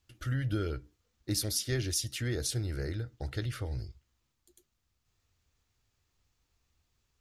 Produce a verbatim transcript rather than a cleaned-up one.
plus de et son siège est situé à Sunnyvale, en Californie.